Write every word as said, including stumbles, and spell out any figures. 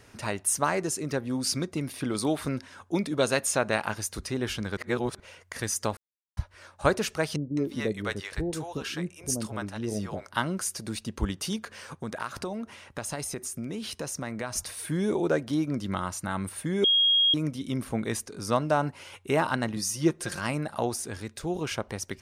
Teil zwei des Interviews mit dem Philosophen und Übersetzer der aristotelischen Rhetorik Christoph. Heute sprechen wir über die rhetorische Instrumentalisierung Angst durch die Politik. Und Achtung, das heißt jetzt nicht, dass mein Gast für oder gegen die Maßnahmen, für oder gegen die Impfung ist, sondern er analysiert rein aus rhetorischer Perspektive